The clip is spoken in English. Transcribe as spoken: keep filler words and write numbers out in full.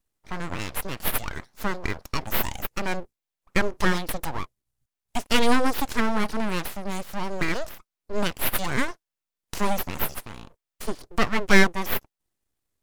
for Awards next year for a month episode, and I'm, I'm dying to do it. If anyone wants to come and work on Awards with me for a month next year, please message me. But regardless,